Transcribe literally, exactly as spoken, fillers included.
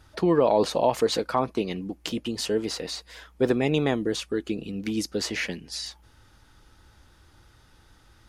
Tura also offers accounting and bookkeeping services, with many members working in these positions.